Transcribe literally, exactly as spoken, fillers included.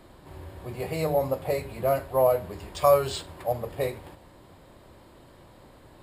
with your heel on the peg. You don't ride with your toes on the peg.